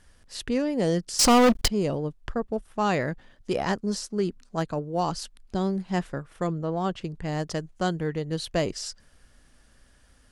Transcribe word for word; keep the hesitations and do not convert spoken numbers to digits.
Spewing a solid tail of purple fire, the Atlas leaped like a wasp-stung heifer from the launching pads and thundered into space.